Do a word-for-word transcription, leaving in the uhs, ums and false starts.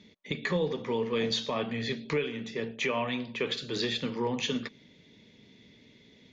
He called the Broadway-inspired music brilliant, yet jarring juxtaposition of raunch and